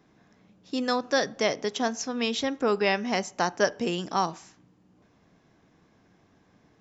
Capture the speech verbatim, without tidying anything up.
he noted that the transformation programme has started paying off